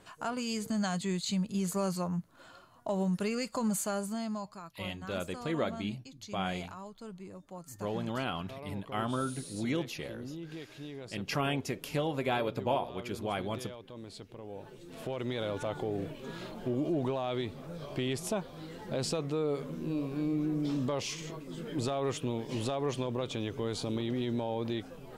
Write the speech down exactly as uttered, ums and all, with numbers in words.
ali i iznenađujućim izlazom. Ovom prilikom saznajemo kako je nastao roman i čime je autor bio podstaknut. Rolling around in armored wheelchairs and trying to kill the guy with the ball, which is why once a... O tome se prvo formira, je li tako, u, u, u glavi pisca. E sad, baš završno, završno obraćanje koje sam imao ovdje